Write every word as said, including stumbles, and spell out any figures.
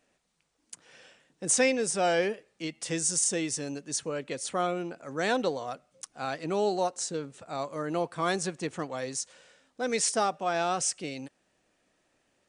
And seeing as though it is a season that this word gets thrown around a lot, uh, in all lots of, uh, or in all kinds of different ways, let me start by asking,